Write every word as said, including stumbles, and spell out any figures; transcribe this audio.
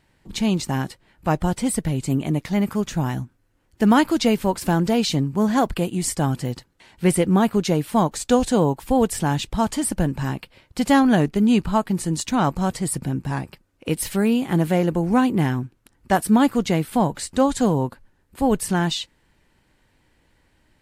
Change that by participating in a clinical trial. The Michael J. Fox Foundation will help get you started. Visit michaeljfox.org forward slash participant pack to download the new Parkinson's Trial Participant Pack. It's free and available right now. That's michaeljfox.org forward slash